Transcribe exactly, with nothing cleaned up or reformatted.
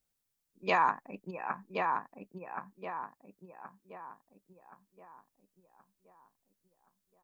Yeah, I- yeah, yeah, I- yeah, yeah, I- yeah, yeah, I- yeah, yeah, I- yeah, yeah, I- yeah, yeah.